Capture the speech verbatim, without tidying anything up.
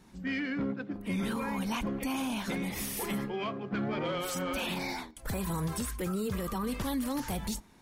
L'eau, la terre, le feu. Stella. Prévente disponible dans les points de vente à Bic.